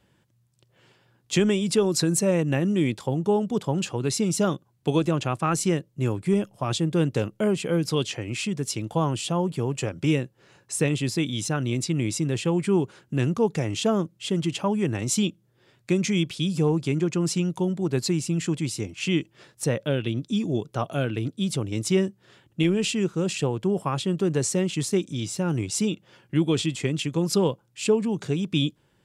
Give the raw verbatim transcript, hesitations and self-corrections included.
全美依旧存在男女同工不同酬的现象，不过调查发现，纽约、华盛顿等二十二座城市的情况稍有转变。三十岁以下年轻女性的收入能够赶上甚至超越男性。根据皮尤研究中心公布的最新数据显示，在二零一五到二零一九年间，纽约市和首都华盛顿的三十岁以下女性，如果是全职工作，收入可以比